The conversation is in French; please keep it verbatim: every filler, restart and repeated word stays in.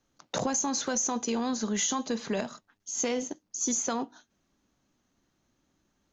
trois cent soixante et onze rue Chantefleur, seize, six cents